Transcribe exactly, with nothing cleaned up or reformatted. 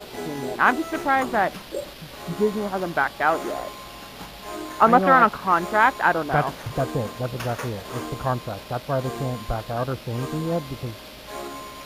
I'm just surprised that Disney hasn't backed out yet. Unless they're on a contract, I don't know. That's, that's it. That's exactly it. It's the contract. That's why they can't back out or say anything yet, because